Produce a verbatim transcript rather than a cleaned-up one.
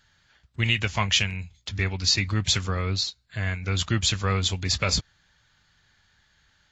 we need the function to be able to see groups of rows, and those groups of rows will be specified